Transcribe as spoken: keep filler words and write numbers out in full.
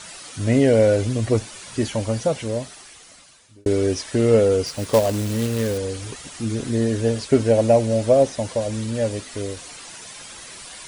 Mais euh, je me pose des questions comme ça, tu vois. Euh, est-ce que euh, c'est encore aligné euh, les, les- Est-ce que vers là où on va, c'est encore aligné avec euh,